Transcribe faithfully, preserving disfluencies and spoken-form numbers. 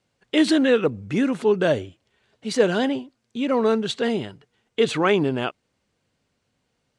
Isn't it a beautiful day? He said, honey, you don't understand. It's raining out.